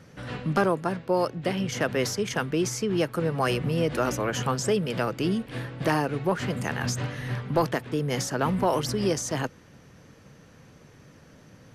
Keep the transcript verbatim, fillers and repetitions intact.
برابر با ده شب سه شنبه سی و یکم ماه می دو هزار و شانزده میلادی در واشنگتن است. با تقدیم سلام و آرزوی صحت